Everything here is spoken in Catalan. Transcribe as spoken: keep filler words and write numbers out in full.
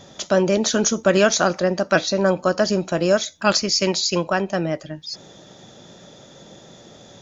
Els pendents són superiors al trenta per cent en cotes inferiors als sis-cents cinquanta metres.